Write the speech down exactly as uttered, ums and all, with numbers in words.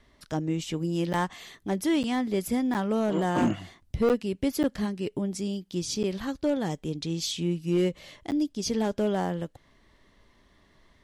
Kamushugila, Nazuyan Lieutenant Lola, Purgi Bitsukangi Unzi, Gishi Lakdola, Dinji Shuyu, and the Gishi Lakdola.